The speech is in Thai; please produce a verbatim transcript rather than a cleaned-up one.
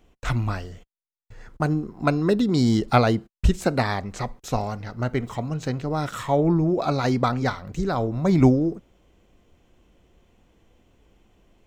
ทำไมมันมันไม่ได้มีอะไรพิสดารซับซ้อนครับมันเป็นคอมมอนเซนส์แค่ว่าเขารู้อะไรบางอย่างที่เราไม่รู้